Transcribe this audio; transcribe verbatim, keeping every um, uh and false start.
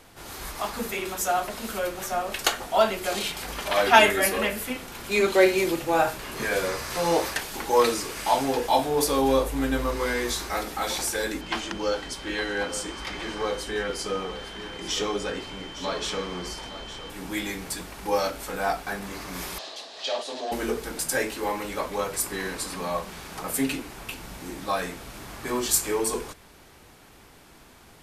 I can feed myself, I can clothe myself. I live on it. Paid rent and everything. You agree you would work? Yeah. For because I've, I've also worked for minimum wage, and as she said, it gives you work experience. It, it gives you work experience, so it shows that you can, like, shows you're willing to work for that, and you can have some more reluctant to take you on when you got work experience as well. And I think it, it like builds your skills up.